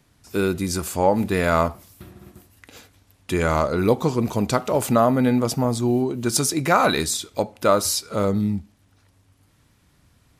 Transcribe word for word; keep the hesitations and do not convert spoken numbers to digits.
äh, diese Form der, der lockeren Kontaktaufnahme, nennen wir es mal so, dass das egal ist, ob das... Ähm,